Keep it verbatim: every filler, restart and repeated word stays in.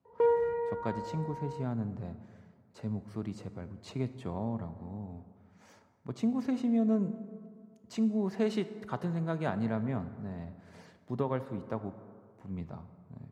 저까지 친구 셋이 하는데 제 목소리 제발 묻히겠죠? 라고. 뭐 친구 셋이면은 친구 셋이 같은 생각이 아니라면 네, 묻어갈 수 있다고 봅니다. 네.